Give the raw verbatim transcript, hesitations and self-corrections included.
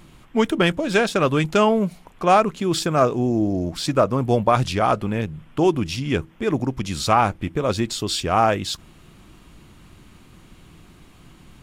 Muito bem, pois é, senador. Então, claro que o, senado, o cidadão é bombardeado, né, todo dia pelo grupo de Zap, pelas redes sociais.